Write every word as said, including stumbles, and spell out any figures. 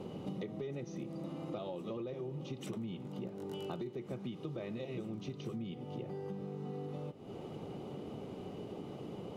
Ebbene sì, Paolo è un ciccio minchia. Avete capito bene, è un ciccio minchia.